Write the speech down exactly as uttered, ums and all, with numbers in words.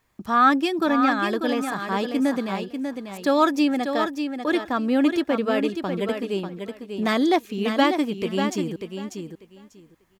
ഭാഗ്യം കുറഞ്ഞ ആളുകളെ സഹായിക്കുന്നതിനായി സ്റ്റോർ ജീവനക്കാർ ഒരു കമ്മ്യൂണിറ്റി പരിപാടിയിൽ പങ്കെടുക്കുകയും നല്ല ഫീഡ്ബാക്ക് കിട്ടുകയും ചെയ്തു.